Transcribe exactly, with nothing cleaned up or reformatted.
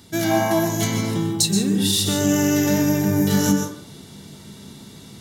to share.